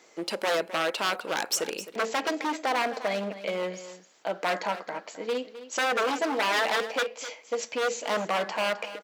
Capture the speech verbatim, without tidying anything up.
to play a Bartók Rhapsody. The second piece that I'm playing is a Bartók Rhapsody. So the reason why I picked this piece and Bartók